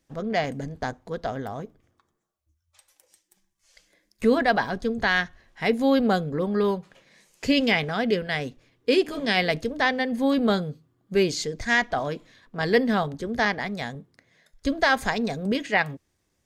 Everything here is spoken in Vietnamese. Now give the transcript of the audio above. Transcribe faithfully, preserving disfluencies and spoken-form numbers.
vấn đề bệnh tật của tội lỗi. Chúa đã bảo chúng ta hãy vui mừng luôn luôn. Khi Ngài nói điều này, ý của Ngài là chúng ta nên vui mừng vì sự tha tội mà linh hồn chúng ta đã nhận. Chúng ta phải nhận biết rằng